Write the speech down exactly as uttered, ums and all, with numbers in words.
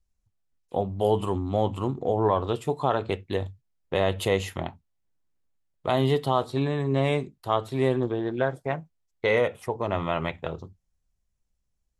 O Bodrum, Modrum oralarda çok hareketli. Veya Çeşme. Bence tatilini ne tatil yerini belirlerken şeye çok önem vermek lazım.